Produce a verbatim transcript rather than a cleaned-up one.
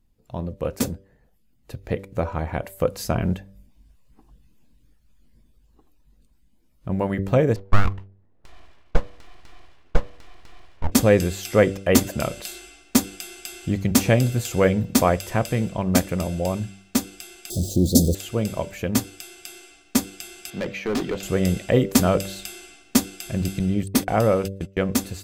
on the button to pick the hi-hat foot sound. And when we play this, it plays as straight eighth notes. You can change the swing by tapping on metronome one and choosing the swing option. Make sure that you're swinging eighth notes, and you can use the arrows to jump to